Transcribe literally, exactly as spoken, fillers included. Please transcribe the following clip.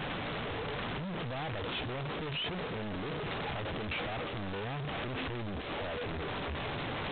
Dies war das schwerste Schiffsunglück auf dem Schwarzen Meer in Friedenszeiten.